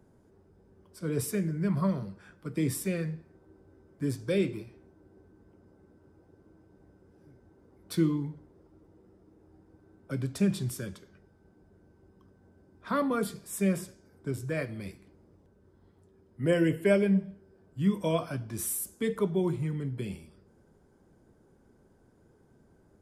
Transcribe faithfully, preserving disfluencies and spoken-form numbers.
So they're sending them home, but they send this baby to a detention center. How much sense does that make? Mary Felon, you are a despicable human being.